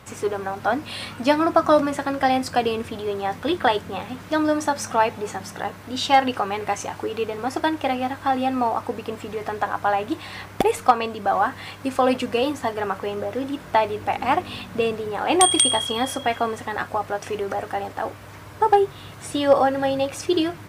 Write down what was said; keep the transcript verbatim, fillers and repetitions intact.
sudah menonton. Jangan lupa kalau misalkan kalian suka dengan videonya, klik like-nya. Yang belum subscribe, di subscribe, di share, di komen, kasih aku ide dan masukan kira-kira kalian mau aku bikin video tentang apa lagi. Please komen di bawah. Di follow juga Instagram aku yang baru di Tadit P R dan dinyalain notifikasinya supaya kalau misalkan aku upload video baru kalian tahu. Bye bye. See you on my next video.